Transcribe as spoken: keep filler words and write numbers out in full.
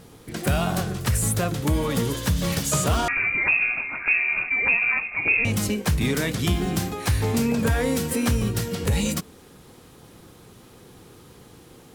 Так с тобою сам эти пироги, да и ты, да и ты.